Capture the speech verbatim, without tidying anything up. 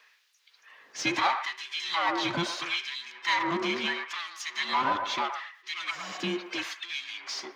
Si tratta di villaggi costruiti all'interno dei rinforzi della roccia denominati Rift Dwellings.